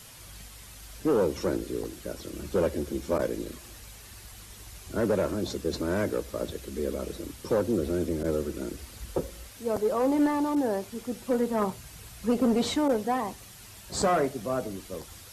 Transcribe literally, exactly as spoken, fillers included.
We're old friends, you and Catherine. I feel I can confide in you. I've got a hunch that this Niagara project could be about as important as anything I've ever done. You're the only man on earth who could pull it off. We can be sure of that. Sorry to bother you folks.